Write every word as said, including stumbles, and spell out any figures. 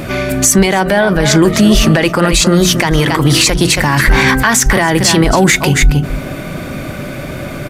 S Mirabel ve žlutých velikonočních kanírkových šatičkách a s králičími oušky.